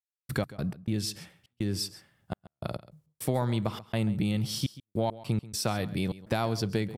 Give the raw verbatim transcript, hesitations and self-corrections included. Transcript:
God. He is, he is uh, for me, behind me, and he walking beside me. That was a big